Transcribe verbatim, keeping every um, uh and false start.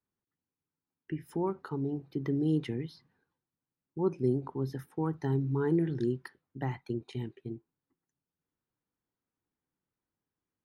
Before coming to the majors, Woodlink was a four-time minor league batting champion.